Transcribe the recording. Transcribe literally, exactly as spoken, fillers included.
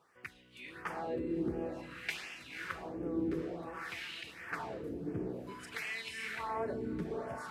It's getting harder.